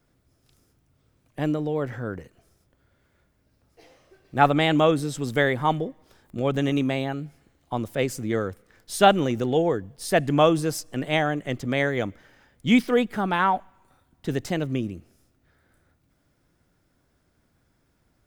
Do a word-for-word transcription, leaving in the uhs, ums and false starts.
And the Lord heard it. Now the man Moses was very humble, more than any man on the face of the earth. Suddenly the Lord said to Moses and Aaron and to Miriam, "You three come out to the tent of meeting."